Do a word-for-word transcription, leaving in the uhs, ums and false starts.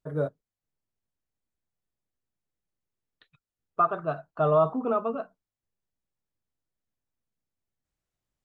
Gak? Sepakat gak? Kalau aku kenapa gak?